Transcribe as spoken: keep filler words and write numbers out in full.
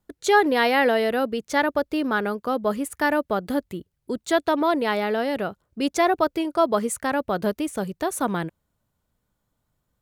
ଉଚ୍ଚ ନ୍ୟାୟାଳୟର ବିଚାରପତିମାନଙ୍କ ବହିଷ୍କାର ପଦ୍ଧତି ଉଚ୍ଚତମ ନ୍ୟାୟାଳୟର ବିଚାରପତିଙ୍କ ବହିଷ୍କାର ପଦ୍ଧତି ସହିତ ସମାନ ।